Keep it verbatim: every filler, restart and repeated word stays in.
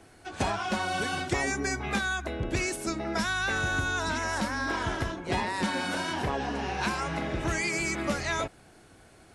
Give me my peace of mind. Yeah, I'm free forever.